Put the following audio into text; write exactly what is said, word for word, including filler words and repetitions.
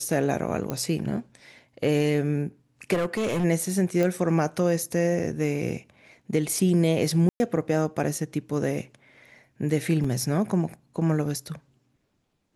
bestseller o algo así, ¿no? Eh, creo que en ese sentido el formato este de, del cine es muy apropiado para ese tipo de, de filmes, ¿no? ¿Cómo, cómo lo ves tú?